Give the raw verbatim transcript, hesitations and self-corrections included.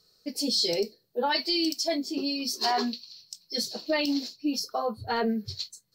for tissue, but I do tend to use um, just a plain piece of um,